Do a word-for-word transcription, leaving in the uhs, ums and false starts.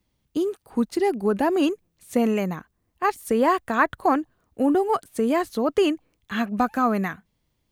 ᱤᱧ ᱠᱷᱩᱪᱨᱟᱹ ᱜᱩᱫᱟᱹᱢᱤᱧ ᱥᱮᱱ ᱞᱮᱱᱟ ᱟᱨ ᱥᱮᱭᱟ ᱠᱟᱴᱷ ᱠᱷᱚᱱ ᱩᱰᱩᱠᱚᱜ ᱥᱮᱭᱟ ᱥᱚ ᱛᱮᱧ ᱟᱠᱵᱟᱠᱟᱣ ᱮᱱᱟ ᱾